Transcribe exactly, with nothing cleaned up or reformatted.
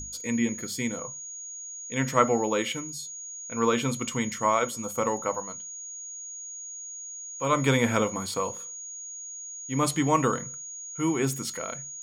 Indian Casino, Intertribal Relations, and Relations between Tribes and the Federal Government. But I'm getting ahead of myself. You must be wondering, who is this guy?